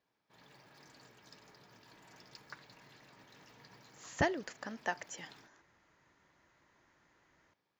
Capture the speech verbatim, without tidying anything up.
салют вконтакте